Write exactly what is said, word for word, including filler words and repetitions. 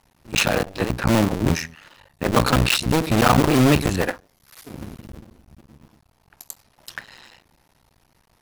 işaretleri tamam olmuş. E, bakan kişi diyor ki yağmur inmek üzere.